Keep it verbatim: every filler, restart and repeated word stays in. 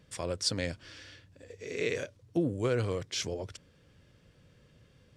fallet som är, är oerhört svagt.